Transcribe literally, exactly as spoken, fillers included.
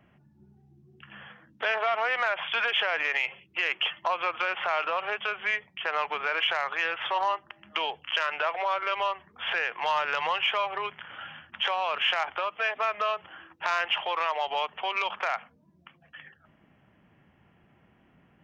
محورهای مسدود شهریاری: یک، آزادراه سردار حجازی، کنارگذر شرقی اصفهان. دو، جندق معلمان. سه، معلمان شاهرود. چهار، شهداد مهمندان. پنج، خرم‌آباد پل لختر.